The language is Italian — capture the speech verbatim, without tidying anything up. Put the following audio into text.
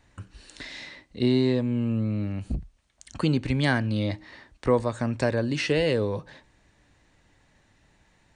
E um, quindi i primi anni prova a cantare al liceo,